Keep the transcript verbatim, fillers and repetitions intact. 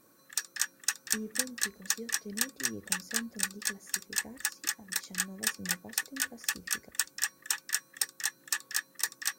I punti così ottenuti gli consentono di classificarsi al diciannovesimo posto in classifica.